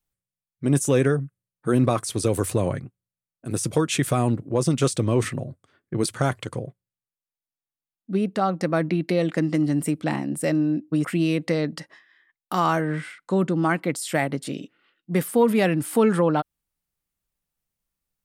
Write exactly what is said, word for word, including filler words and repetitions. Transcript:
Minutes later, her inbox was overflowing, and the support she found wasn't just emotional, it was practical. We talked about detailed contingency plans, and we created our go-to-market strategy before we are in full rollout.